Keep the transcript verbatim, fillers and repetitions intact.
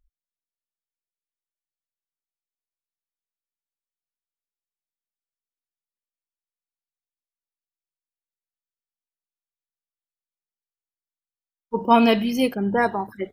Faut pas en abuser comme d'hab en fait.